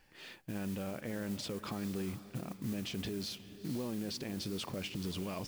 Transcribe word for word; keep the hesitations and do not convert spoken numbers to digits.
And uh, Aaron so kindly uh, mentioned his willingness to answer those questions as well.